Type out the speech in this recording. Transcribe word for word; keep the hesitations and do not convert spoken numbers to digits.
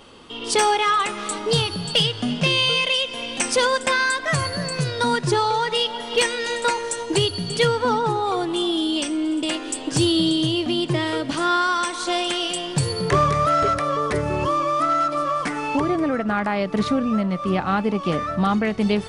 ചൊരാൾ ഞെട്ടിത്തേറിച്ചു തകർന്നു ചോദിക്കുന്നു, വിറ്റുവോ നീ എൻ്റെ ജീവിത ഭാഷയെ? പൂരങ്ങളുടെ നാടായ തൃശൂരിൽ നിന്നെത്തിയ ആതിരയ്ക്ക് മാമ്പഴത്തിന്റെ